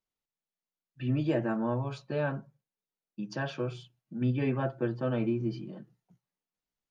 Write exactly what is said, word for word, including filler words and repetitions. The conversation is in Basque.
Bi mila eta hamabostean itsasoz milioi bat pertsona iritsi ziren.